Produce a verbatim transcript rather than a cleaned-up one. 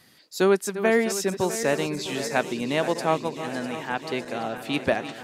So it's a very simple settings. You just have the enable toggle and then the haptic uh, feedback.